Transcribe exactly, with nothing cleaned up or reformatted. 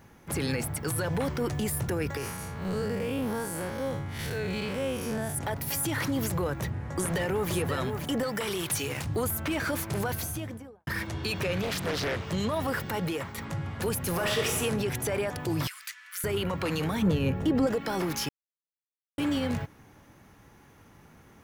Заботу и стойкость. От всех невзгод. Здоровья вам и долголетия. Успехов во всех делах. И, конечно же, новых побед. Пусть в ваших семьях царят уют, взаимопонимание и благополучие.